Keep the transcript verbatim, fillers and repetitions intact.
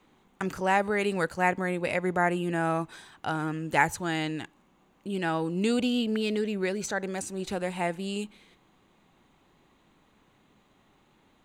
I'm collaborating. We're collaborating with everybody, you know. Um, that's when, you know, Nudie, me and Nudie really started messing with each other heavy.